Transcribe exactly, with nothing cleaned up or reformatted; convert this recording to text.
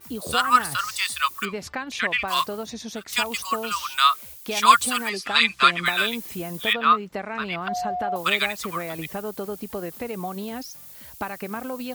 y Juanas y descanso para todos esos exhaustos que anoche en Alicante, en Valencia, en todo el Mediterráneo han saltado hogueras y realizado todo tipo de ceremonias para quemar lo viejo